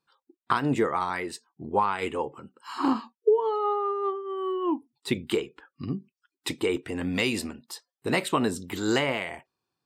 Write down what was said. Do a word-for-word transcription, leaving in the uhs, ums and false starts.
and your eyes wide open. Whoa! To gape. Mm-hmm. To gape in amazement. The next one is glare.